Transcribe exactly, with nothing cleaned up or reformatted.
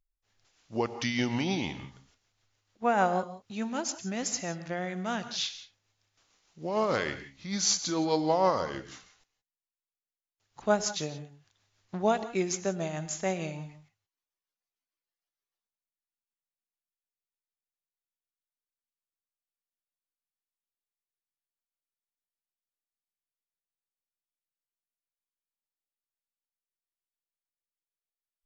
What do you mean? Well, you must miss him very much. Why? He's still alive. Question. What is the man saying?